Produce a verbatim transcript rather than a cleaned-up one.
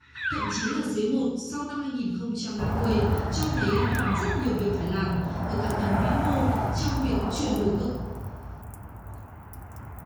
Thậm chí là dưới một sau năm hai nghìn không trăm ba mươi cho thấy còn rất nhiều việc phải làm ở cả tầm vĩ mô trong việc chuyển đổi cơ